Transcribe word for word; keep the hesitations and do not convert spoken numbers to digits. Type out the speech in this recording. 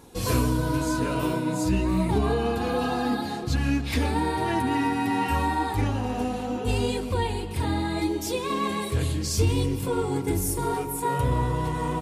要相信我的爱，只肯为你勇敢，你会看见幸福的所在。